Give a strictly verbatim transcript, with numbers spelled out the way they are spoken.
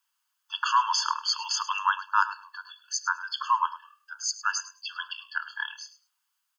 The chromosomes also unwind back into the expanded chromatin that is present during interphase.